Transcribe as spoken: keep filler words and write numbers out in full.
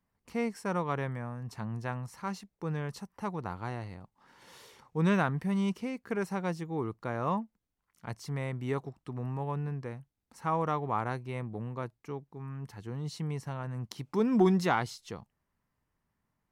케이크 사러 가려면 장장 사십 분을 차 타고 나가야 해요. 오늘 남편이 케이크를 사가지고 올까요? 아침에 미역국도 못 먹었는데 사오라고 말하기엔 뭔가 조금 자존심이 상하는 기분 뭔지 아시죠?